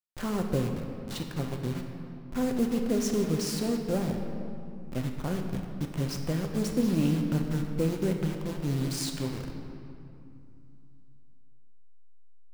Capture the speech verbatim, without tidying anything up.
Topping, she called it, partly because he was so bright, and partly because that was the name of her favorite Uncle Remus story.